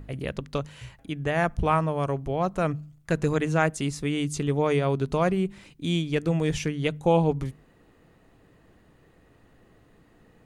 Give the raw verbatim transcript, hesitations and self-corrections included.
Тобто іде планова робота категоризації своєї цільової аудиторії, і я думаю, що якого б